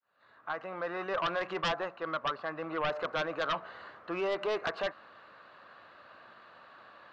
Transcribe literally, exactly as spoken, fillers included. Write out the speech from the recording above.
I think मेरे लिए honour की बात है कि मैं पाकिस्तान टीम की वाइस कप्तानी कर रहा हूँ, तो ये है कि एक अच्छा